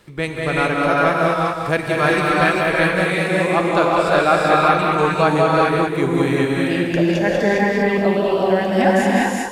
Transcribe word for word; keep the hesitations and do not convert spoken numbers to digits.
bank بنا رکھا تھا، گھر کی مالک کی بینک میں کہتے ہیں کہ اب تک سیلاب سے پانی ہوتا ہے ہوئے ہیں